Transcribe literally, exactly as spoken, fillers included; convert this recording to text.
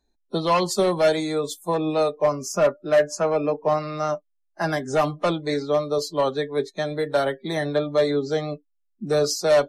is also a very useful uh, concept. Let's have a look on uh, an example based on this logic, which can be directly handled by using this uh,